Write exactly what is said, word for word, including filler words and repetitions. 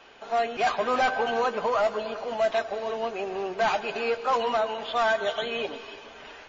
يخل لكم وجه أبيكم وتكونوا من بعده قوما صالحين